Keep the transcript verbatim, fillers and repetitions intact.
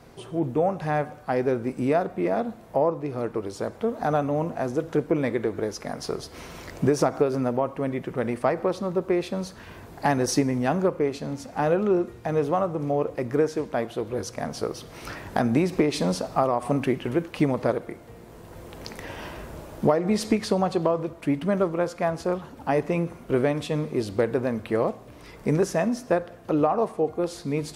who don't have either the E R P R or the H E R two receptor and are known as the triple negative breast cancers. This occurs in about twenty to twenty-five percent of the patients and is seen in younger patients and, a little, and is one of the more aggressive types of breast cancers. And these patients are often treated with chemotherapy. While we speak so much about the treatment of breast cancer, I think prevention is better than cure, in the sense that a lot of focus needs